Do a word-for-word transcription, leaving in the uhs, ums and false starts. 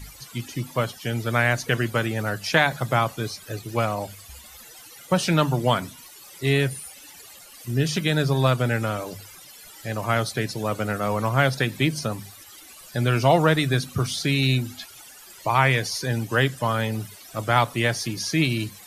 ask you two questions, and I ask everybody in our chat about this as well. Question number one, if Michigan is eleven and oh and Ohio State's eleven and oh and Ohio State beats them, and there's already this perceived bias and grapevine about the S E C